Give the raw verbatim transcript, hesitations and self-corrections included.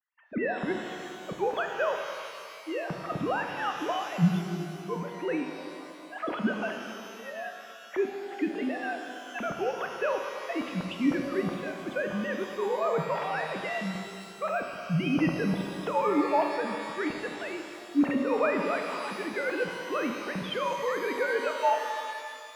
I pull myself. Yeah, I'm black, I'm fine. Pull my sleep. I'm done. Yeah, good, good thing that. And I bought myself a computer printer, which I never thought I would buy again. But I've needed them so often recently. It's always like, oh, I'm going to go to the bloody print shop, or I'm going to go to the mall.